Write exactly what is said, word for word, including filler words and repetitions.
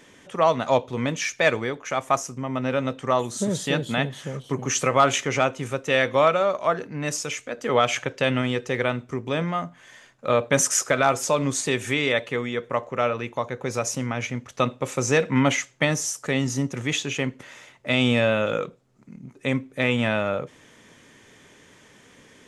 natural, né? Ou pelo menos espero eu que já faça de uma maneira natural o Sim, sim, suficiente, sim, né? sim, Porque sim. os trabalhos que eu já tive até agora, olha, nesse aspecto eu acho que até não ia ter grande problema. Uh, penso que se calhar só no C V é que eu ia procurar ali qualquer coisa assim mais importante para fazer, mas penso que em entrevistas em, em, uh, em, em, uh,